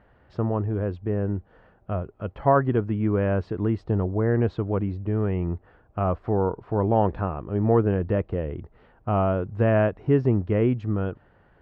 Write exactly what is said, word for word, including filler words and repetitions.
someone who has been uh, a target of the U S, at least in awareness of what he's doing uh, for, for a long time, I mean more than a decade, uh, that his engagement